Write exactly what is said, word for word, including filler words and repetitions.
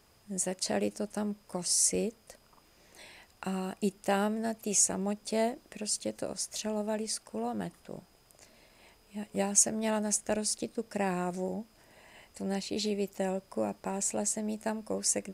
začali to tam kosit a i tam na té samotě prostě to ostřelovali z kulometu. Já, já jsem měla na starosti tu krávu, tu naši živitelku a pásla jsem jí tam kousek